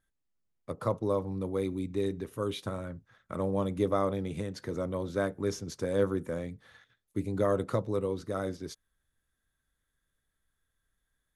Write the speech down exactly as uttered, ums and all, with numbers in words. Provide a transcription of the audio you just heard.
a couple of them the way we did the first time. I don't want to give out any hints because I know Zach listens to everything. We can guard a couple of those guys this